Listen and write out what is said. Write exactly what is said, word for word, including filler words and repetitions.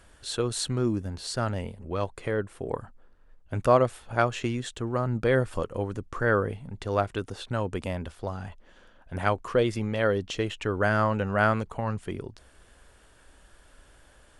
so smooth and sunny and well cared for, and thought of how she used to run barefoot over the prairie until after the snow began to fly, and how Crazy Mary chased her round and round the cornfield.